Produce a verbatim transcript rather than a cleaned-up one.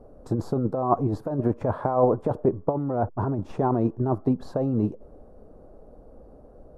Sundar, Yuzvendra Chahal, Jasprit Bumrah, Mohammad Shami, Navdeep Saini,